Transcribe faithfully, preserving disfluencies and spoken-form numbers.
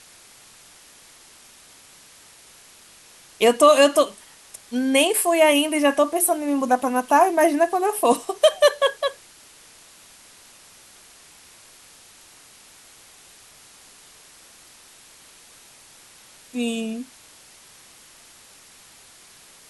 Eu tô, eu tô, nem fui ainda e já tô pensando em me mudar pra Natal. Imagina quando eu for. Sim.